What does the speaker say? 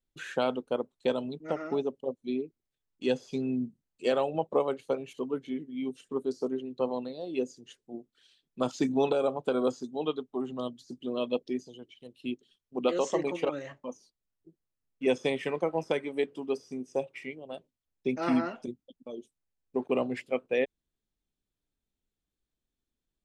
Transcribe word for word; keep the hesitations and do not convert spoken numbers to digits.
puxado, cara, porque era muita uhum. coisa pra ver. E assim, era uma prova diferente todo dia e os professores não estavam nem aí, assim, tipo, na segunda era a matéria da segunda, depois na disciplina da terça já tinha que mudar Eu totalmente a é. E assim, a gente nunca consegue ver tudo assim certinho, né? Tem que, uhum. tem que procurar uma estratégia.